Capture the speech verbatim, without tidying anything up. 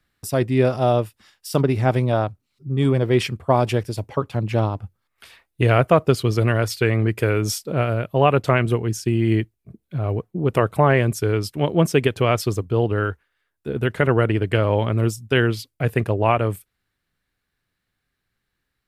This idea of somebody having a new innovation project as a part-time job. Yeah, I thought this was interesting because uh, a lot of times what we see uh, w- with our clients is w- once they get to us as a builder, th- they're kind of ready to go. And there's, there's I think, a lot of